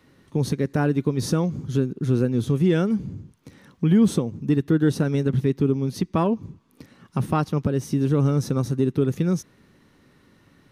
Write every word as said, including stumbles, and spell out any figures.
com o secretário de comissão, José Nilson Viana, o Lilson, diretor de orçamento da Prefeitura Municipal, a Fátima Aparecida Johansen, nossa diretora financeira,